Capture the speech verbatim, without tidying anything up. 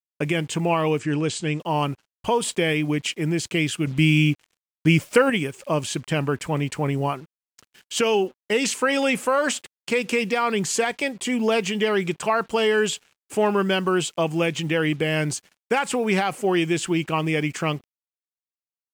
again tomorrow if you're listening on post day, which in this case would be the thirtieth of September twenty twenty-one. So Ace Frehley first, K K Downing second, two legendary guitar players, former members of legendary bands. That's what we have for you this week on the Eddie Trunk